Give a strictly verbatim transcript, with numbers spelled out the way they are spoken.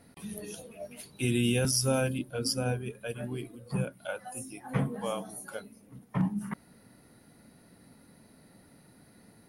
Eleyazari azabe ari we ujya ategeka kwahuka